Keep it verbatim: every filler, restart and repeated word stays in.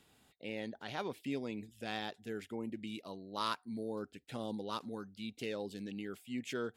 And I have a feeling that there's going to be a lot more to come, a lot more details in the near future.